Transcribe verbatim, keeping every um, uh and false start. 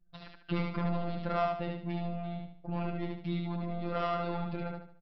che con noi tratta e quindi con l'obiettivo di migliorare oltre